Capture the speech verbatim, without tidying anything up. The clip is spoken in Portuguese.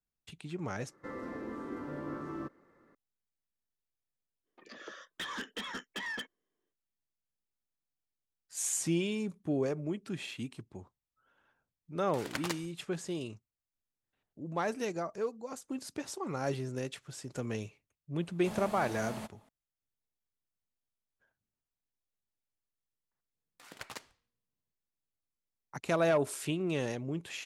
Chique demais. Sim, pô, é muito chique, pô. Não, e, e, tipo assim, o mais legal, eu gosto muito dos personagens, né? Tipo assim, também. Muito bem trabalhado, pô. Aquela elfinha é muito